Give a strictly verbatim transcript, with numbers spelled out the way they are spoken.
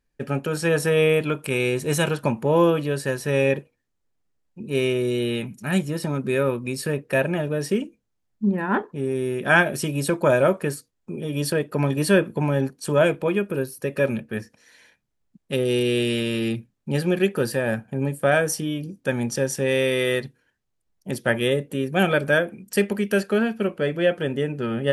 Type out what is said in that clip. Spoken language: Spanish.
De pronto sé hacer lo que es, es arroz con pollo, sé hacer, eh, ay Dios, se me olvidó, guiso de carne, algo así. ¿Ya? Eh, ah, sí, guiso cuadrado, que es el guiso de, como el guiso de, como el sudado de pollo, pero es de carne, pues. Eh, y es muy rico, o sea, es muy fácil. También sé hacer espaguetis. Bueno, la verdad, sé poquitas cosas, pero pues ahí voy aprendiendo.